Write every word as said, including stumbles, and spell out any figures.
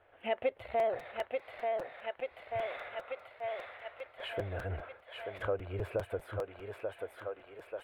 Schwindlerin, ich traue dir jedes Laster zu, trau dir jedes Laster zu, trau dir jedes Laster